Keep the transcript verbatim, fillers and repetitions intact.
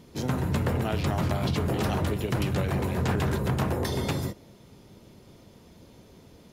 Imagine how fast you'll be, how big you'll be by the end of your career.